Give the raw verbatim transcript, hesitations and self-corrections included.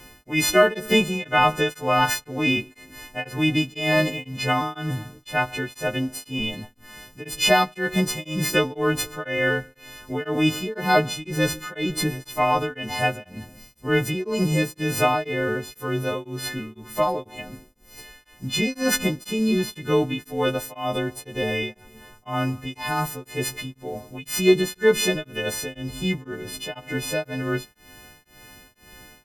We started thinking about this last week as we began in John chapter seventeen. This chapter contains the Lord's Prayer, where we hear how Jesus prayed to his Father in heaven, revealing his desires for those who follow him. Jesus continues to go before the Father today on behalf of his people. We see a description of this in Hebrews chapter seven, verse